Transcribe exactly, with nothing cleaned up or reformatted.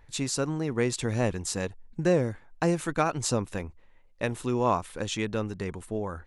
She suddenly raised her head and said, "There, I have forgotten something," and flew off as she had done the day before.